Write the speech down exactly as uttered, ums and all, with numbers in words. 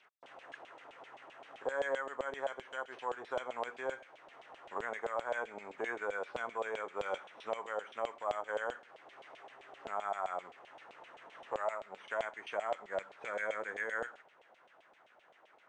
Hey everybody, Happy Scrappy forty-seven with you. We're going to go ahead and do the assembly of the Snow Bear snowplow here. Um, we're out in the Scrappy shop. We got the Toyota here.